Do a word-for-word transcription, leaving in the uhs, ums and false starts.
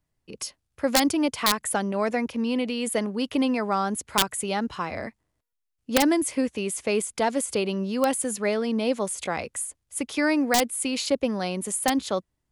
preventing attacks on northern communities and weakening Iran's proxy empire. Yemen's Houthis face devastating U S Israeli naval strikes, securing Red Sea shipping lanes essential